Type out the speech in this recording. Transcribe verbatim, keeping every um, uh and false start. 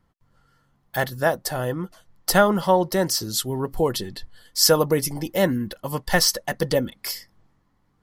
At that time, town hall dances were reported, celebrating the end of a pest epidemic.